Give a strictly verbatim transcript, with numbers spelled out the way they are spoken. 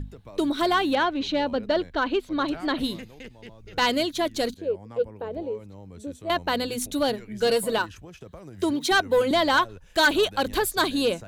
तुम्हाला या विषयाबद्दल काहीच माहीत नाही. पॅनेलच्या चर्चेत एक पॅनलिस्ट दुसऱ्या पॅनलिस्टवर गरजला. तुमच्या बोलण्याला काही अर्थच नाहीये.